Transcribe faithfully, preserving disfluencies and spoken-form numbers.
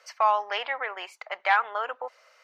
Fall later released a downloadable